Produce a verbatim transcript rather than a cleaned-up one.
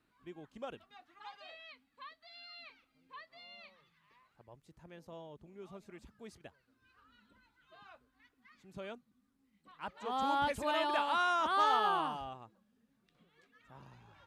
그리고 김아름. 자, 멈칫하면서 동료 선수를 찾고 있습니다. 심서연 앞쪽 아, 좋은 패스가 좋아요. 나옵니다. 아! 아! 자,